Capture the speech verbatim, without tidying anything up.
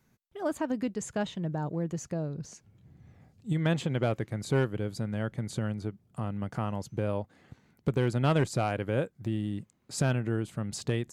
you know, let's have a good discussion about where this goes. You mentioned about the conservatives and their concerns on McConnell's bill, but there's another side of it. The senators from states